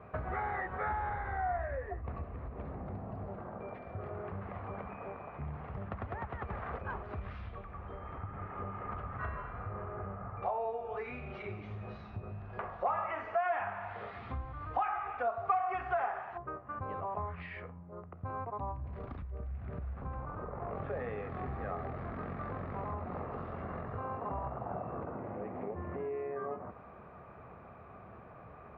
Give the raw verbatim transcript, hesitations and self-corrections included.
Holy Jesus. What is that? What the fuck is that? Il marche. Cioè, ci siamo. Eccolo pieno.